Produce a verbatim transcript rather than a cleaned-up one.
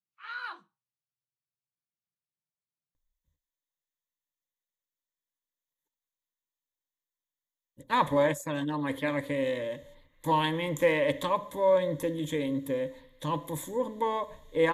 Ah! Ah, può essere, no, ma è chiaro che probabilmente è troppo intelligente, troppo furbo e